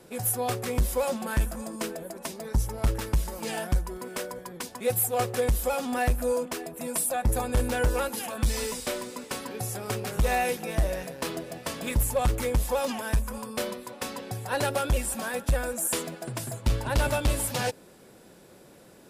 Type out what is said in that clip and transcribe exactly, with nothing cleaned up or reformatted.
It's working for my good. Everything is working for yeah. my good. It's working for my good. Things are turning around for me. Yeah, yeah. It's working for my good. I never miss my chance. I never miss my